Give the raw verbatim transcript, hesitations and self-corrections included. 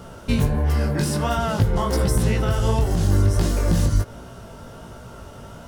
Le soir entre ses draps roses.